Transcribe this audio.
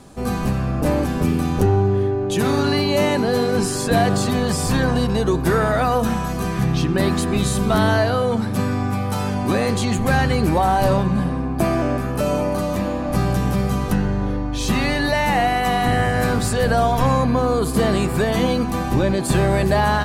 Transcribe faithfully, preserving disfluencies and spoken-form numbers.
Juliana's such a silly little girl. She makes me smile when she's running wild. She laughs at almost anything when it's her and I.